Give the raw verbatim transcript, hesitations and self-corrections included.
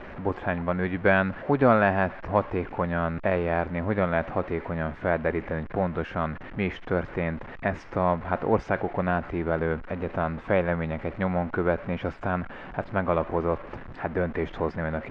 botrányban, ügyben, hogyan lehet hatékonyan eljárni, hogyan lehet hatékonyan felderíteni, hogy pontosan mi is történt, ezt a hát országokon átívelő egyáltalán fejleményeket nyomon követni, és aztán hát megalapozott hát döntést hozni önök